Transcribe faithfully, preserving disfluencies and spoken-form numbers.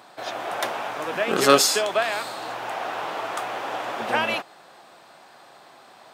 Well, the danger is still there. Can he